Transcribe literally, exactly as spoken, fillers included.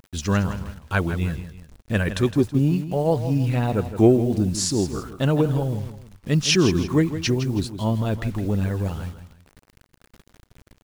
was drowned, I went in, and I took with me all he had of gold and silver, and I went home, and surely great joy was on my people when I arrived.